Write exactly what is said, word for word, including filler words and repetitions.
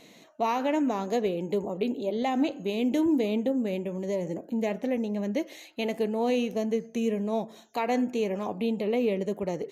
வாகனம் வாங்க வேண்டும் அப்படின்னு எல்லாமே வேண்டும் வேண்டும் வேண்டும்னு தான் எழுதணும். இந்த இடத்துல நீங்கள் வந்து எனக்கு நோய் வந்து தீரணும், கடன் தீரணும் அப்படின்ட்டுலாம் எழுதக்கூடாது.